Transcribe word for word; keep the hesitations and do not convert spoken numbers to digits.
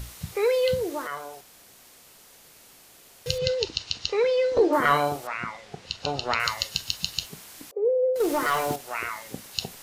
Wow, wow, wow. Wow, wow.